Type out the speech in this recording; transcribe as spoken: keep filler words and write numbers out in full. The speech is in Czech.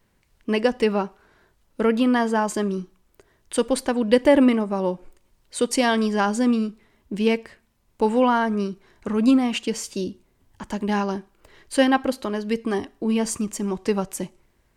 Negativa. Rodinné zázemí. Co postavu determinovalo? Sociální zázemí, věk, povolání, rodinné štěstí a tak dále. Co je naprosto nezbytné, ujasnit si motivaci.